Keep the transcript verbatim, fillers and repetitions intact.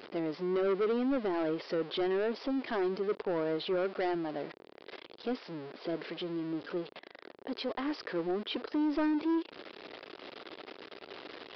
There is nobody in the valley so generous and kind to the poor as your grandmother." "Yes'm," said Virginia meekly. "But you'll ask her, won't you please, Auntie?"